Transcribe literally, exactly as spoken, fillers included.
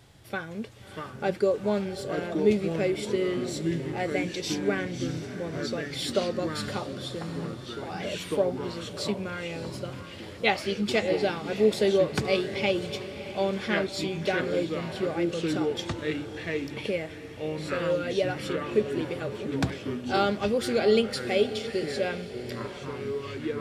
found. I've got ones, uh, movie posters, uh, then just random ones like Starbucks cups and uh, frogs and Super Mario and stuff. Yeah, so you can check those out. I've also got a page on how to download them to your iPod Touch here. So uh, yeah, that should hopefully be helpful. Um, I've also got a links page that's um,